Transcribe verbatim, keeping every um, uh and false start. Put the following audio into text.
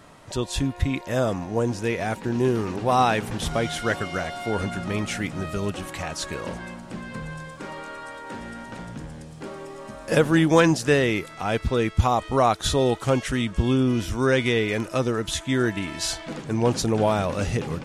until two p.m. Wednesday afternoon, live from Spike's Record Rack, four hundred Main Street in the village of Catskill. Every Wednesday, I play pop, rock, soul, country, blues, reggae, and other obscurities, and once in a while, a hit or